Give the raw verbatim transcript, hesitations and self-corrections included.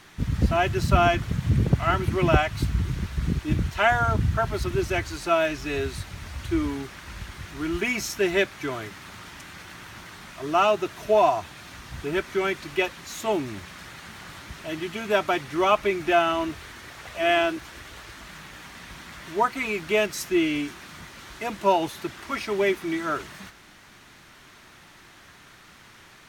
side to side, arms relaxed. The entire purpose of this exercise is to release the hip joint. Allow the quad, the hip joint, to get sung. And you do that by dropping down and working against the impulse to push away from the earth.